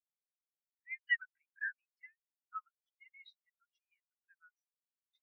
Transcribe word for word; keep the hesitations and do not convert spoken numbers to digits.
Viem, že ma pripravíte, ale už neviete to, či je to pre vás.